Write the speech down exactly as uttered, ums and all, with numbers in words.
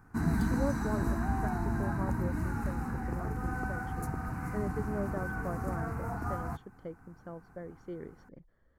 She was one of the practical, hard-working saints of the nineteenth century, and it is no doubt quite right that the saints should take themselves very seriously.